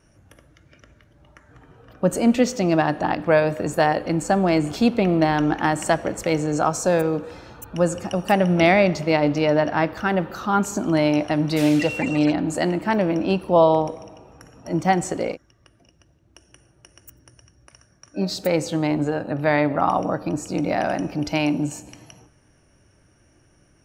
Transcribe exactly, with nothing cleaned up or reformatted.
What's interesting about that growth is that in some ways keeping them as separate spaces also was kind of married to the idea that I kind of constantly am doing different mediums and kind of in equal intensity. Each space remains a, a very raw working studio and contains